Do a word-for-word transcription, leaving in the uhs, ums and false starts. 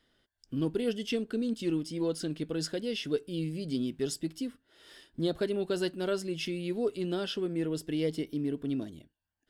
Но прежде чем комментировать его оценки происходящего и видение перспектив, необходимо указать на различия его и нашего мировосприятия и миропонимания.